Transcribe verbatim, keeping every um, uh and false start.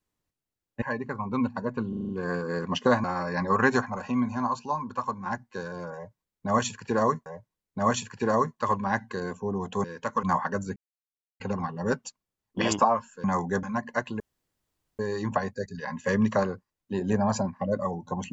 هي دي كانت من ضمن الحاجات ال المشكلة إحنا يعني already وإحنا رايحين من هنا أصلًا بتاخد معاك آه، نواشف كتيرة أوي، نواشف كتيرة أوي، تاخد معاك آه، فول وتو تاكل وحاجات زي كده معلبات، بحيث إمم. تعرف لو جايب هناك أكل ينفع يتاكل يعني فاهمني ك لينا مثلًا حلال أو كمسلمين